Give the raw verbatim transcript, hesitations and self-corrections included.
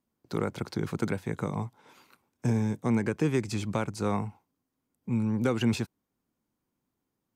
która traktuje fotografię jako o, o negatywie, gdzieś bardzo dobrze mi się